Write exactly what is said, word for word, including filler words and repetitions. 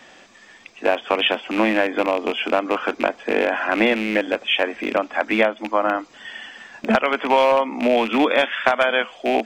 که در سال شصت و نه این عزیزان آزاد شدن رو خدمت همه ملت شریف ایران تبریک عرض میکنم. در رابطه با موضوع خبر خوب